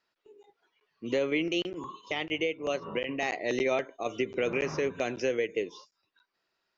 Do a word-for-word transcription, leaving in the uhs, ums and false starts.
The winning candidate was Brenda Elliott of the Progressive Conservatives.